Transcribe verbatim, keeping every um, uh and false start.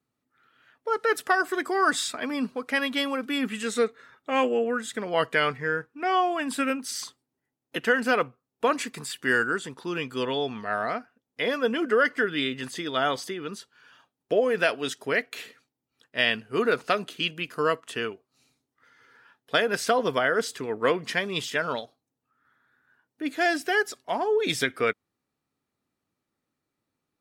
But that's par for the course. I mean, what kind of game would it be if you just said, oh, well, we're just going to walk down here. No incidents. It turns out a bunch of conspirators, including good old Mara, and the new director of the agency, Lyle Stevens. Boy, that was quick. And who'd have thunk he'd be corrupt too? Plan to sell the virus to a rogue Chinese general. Because that's always a good